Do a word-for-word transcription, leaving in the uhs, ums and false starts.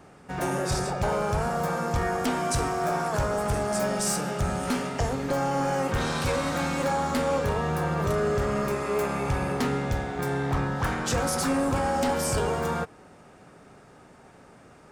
Just to have some